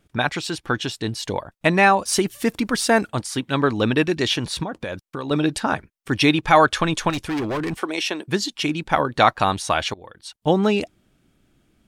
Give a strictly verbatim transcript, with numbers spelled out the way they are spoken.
mattresses purchased in-store. And now, save fifty percent on Sleep Number limited edition smart beds for a limited time. For J D Power twenty twenty-three award information, visit j d power dot com slash awards. Only